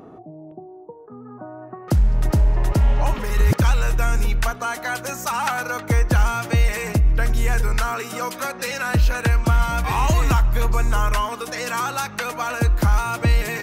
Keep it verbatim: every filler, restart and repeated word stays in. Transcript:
पता कद सारो के जावे टंगिया तो नालियों को तेरा शर्मावे आओ लक बना रौंद तेरा लक बल खावे।